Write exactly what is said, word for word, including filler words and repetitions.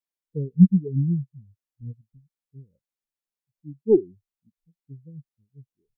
Go into your new house by the back door. If you do, you take the vessel with you.